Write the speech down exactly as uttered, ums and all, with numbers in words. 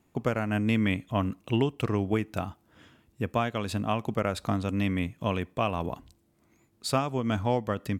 Alkuperäinen nimi on Lutruwita ja paikallisen alkuperäiskansan nimi oli Palawa. Saavuimme Hobartin